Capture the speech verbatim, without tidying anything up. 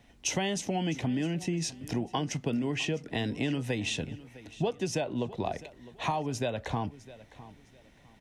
Transforming communities through entrepreneurship and innovation. What does that look like? How is that accomplished?